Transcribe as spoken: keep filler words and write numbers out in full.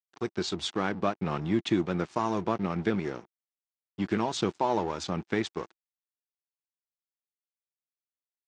Click the subscribe button on YouTube and the follow button on Vimeo. You can also follow us on Facebook.